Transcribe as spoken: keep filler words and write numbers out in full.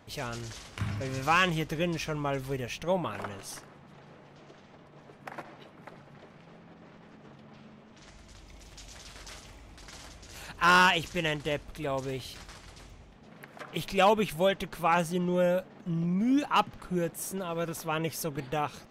nicht an. Weil wir waren hier drin schon mal, wo der Strom an ist. Ah, ich bin ein Depp, glaube ich. Ich glaube, ich wollte quasi nur Mühe abkürzen, aber das war nicht so gedacht.